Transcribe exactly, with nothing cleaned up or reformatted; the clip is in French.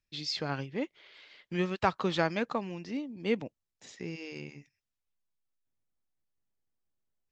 J'y suis arrivée. Mieux vaut tard que jamais, comme on dit, mais bon, c'est...